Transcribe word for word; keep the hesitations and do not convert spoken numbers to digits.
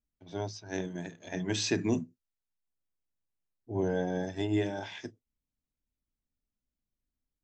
بس بس هي هي مش سيدني، وهي حتة